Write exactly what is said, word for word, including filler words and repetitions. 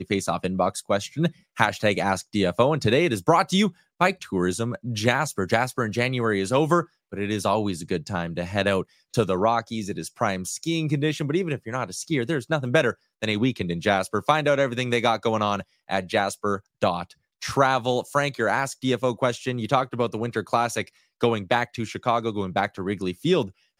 Face-Off inbox question, hashtag Ask D F O. And today it is brought to you by Tourism Jasper. Jasper in January is over, but it is always a good time to head out to the Rockies. It is prime skiing condition, but even if you're not a skier, there's nothing better than a weekend in Jasper. Find out everything they got going on at jasper dot travel. Frank, your Ask D F O question, you talked about the Winter Classic going back to Chicago, going back to Wrigley Field